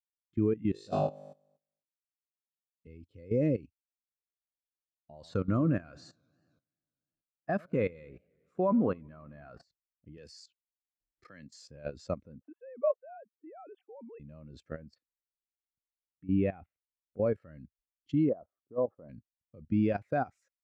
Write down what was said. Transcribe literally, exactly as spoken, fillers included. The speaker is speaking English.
do-it-yourself, aka also known as F K A, formerly known as, I guess Prince has something to say about that. The artist formerly known as Prince. B F, boyfriend. G F, girlfriend. Or B F F,